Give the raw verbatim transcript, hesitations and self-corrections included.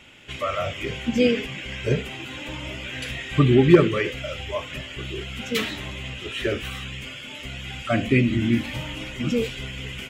जी है? खुद वो भी अगवाई अगवा है खुद, तो शेल्फ कंटेन यूनिट है जी।